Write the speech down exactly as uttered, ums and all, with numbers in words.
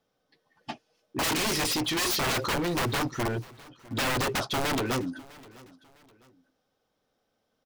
L'église est située sur la commune d'Ampleaux, dans le département de l'Aisne.